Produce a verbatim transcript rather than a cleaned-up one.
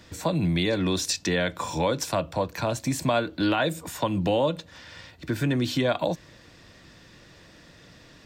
von Meerlust, der Kreuzfahrt-Podcast, diesmal live von Bord. Ich befinde mich hier auf